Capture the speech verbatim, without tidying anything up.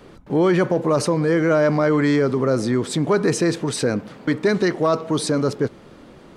Hoje a população negra é a maioria do Brasil, cinquenta e seis por cento. oitenta e quatro por cento das pessoas